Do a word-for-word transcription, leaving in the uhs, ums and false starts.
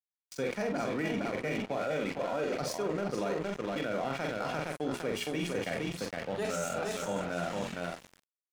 So it came out really, again, quite early, but I, I still remember, like, you know, I had, I had full-fledged FIFA games on, uh, on, uh, on, uh,